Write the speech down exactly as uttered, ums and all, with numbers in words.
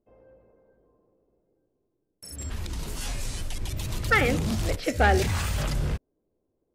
Nein, mit Chipperli.